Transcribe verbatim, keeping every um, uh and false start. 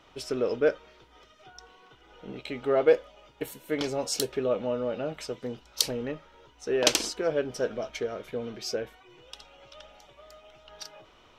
just a little bit, and you can grab it if your fingers aren't slippy like mine right now because I've been cleaning. So yeah, just go ahead and take the battery out if you want to be safe.